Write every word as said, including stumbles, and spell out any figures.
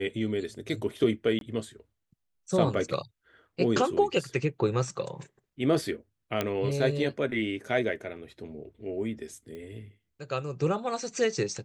え有名ですね。結構人いっぱいいますよ。そうなんですか。え、多いです、観光客って多いです。結構いますか？いますよ。あの、最近やっえー、ぱり海外からの人も多いですね。なんかあのドラマの撮影地でしたっ